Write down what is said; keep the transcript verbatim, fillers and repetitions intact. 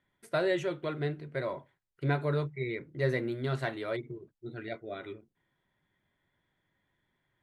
Está de hecho actualmente, pero sí me acuerdo que desde niño salió y pues, no solía jugarlo.